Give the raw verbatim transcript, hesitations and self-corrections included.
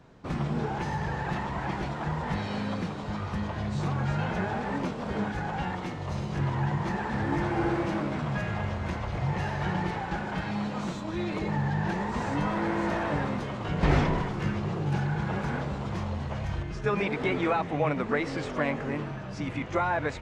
Still need to get you out for one of the races, Franklin. See if you drive us